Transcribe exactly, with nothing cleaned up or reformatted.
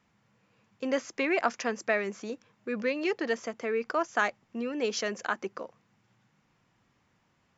In the spirit of transparency, we bring you to the satirical site New Nation's article.